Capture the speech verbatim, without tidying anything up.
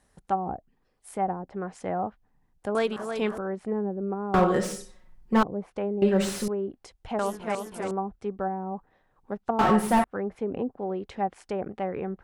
thought, said I to myself. The lady's temper is none of the mildest, notwithstanding her sweet, pale face and lofty brow, where thought and suffering seem equally to have stamped their impress.